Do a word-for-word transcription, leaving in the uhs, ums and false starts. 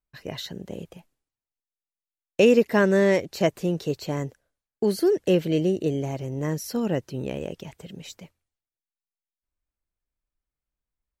yaşında idi. Erikanı çətin keçən, uzun evlilik illərindən sonra dünyaya gətirmişdi.